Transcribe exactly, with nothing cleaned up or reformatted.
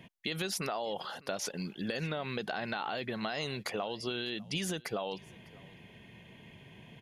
Wir wissen auch, dass in Ländern mit einer allgemeinen Klausel diese Klausel